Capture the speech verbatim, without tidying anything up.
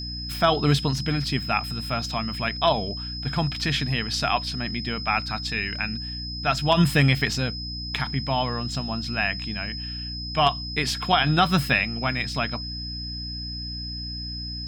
felt the responsibility of that for the first time, of like, oh, the competition here is set up to make me do a bad tattoo. And that's one thing if it's a capybara on someone's leg, you know, but it's quite another thing when it's like a